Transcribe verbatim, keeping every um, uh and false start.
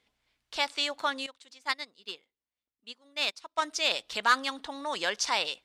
캐시 오커 뉴욕 주지사는 일 일 미국 내 첫 번째 개방형 통로 열차에